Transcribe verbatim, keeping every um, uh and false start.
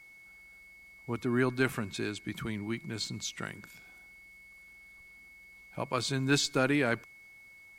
what the real difference is between weakness and strength. Help us in this study. I